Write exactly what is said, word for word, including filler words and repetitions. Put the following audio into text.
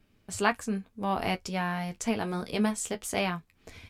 slagsen, hvor at jeg taler med Emma Slepsager.